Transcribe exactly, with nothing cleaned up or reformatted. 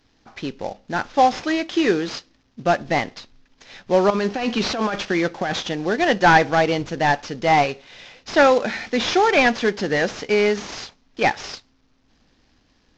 people. Not falsely accuse, but vent. Well, Roman, thank you so much for your question. We're going to dive right into that today. So the short answer to this is yes.